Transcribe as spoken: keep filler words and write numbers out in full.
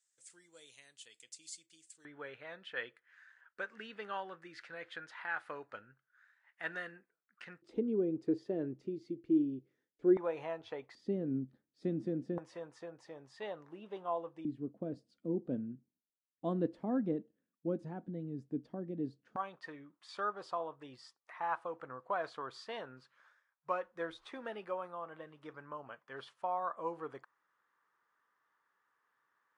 three-way handshake, a T C P three-way handshake, but leaving all of these connections half open, and then continuing to send T C P three-way handshake SYN, SYN, SYN, SYN, SYN, SYN, SYN, SYN, leaving all of these requests open. On the target, what's happening is the target is trying to service all of these half-open requests, or SYNs, but there's too many going on at any given moment. There's far over the